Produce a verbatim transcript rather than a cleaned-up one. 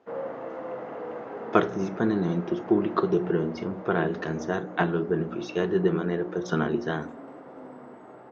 Participan en eventos públicos de prevención para alcanzar a los beneficiarios de manera personalizada.